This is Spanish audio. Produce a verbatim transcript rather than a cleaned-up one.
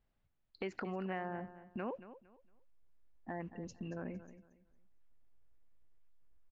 Es como una, ¿no? Ah, entonces no es.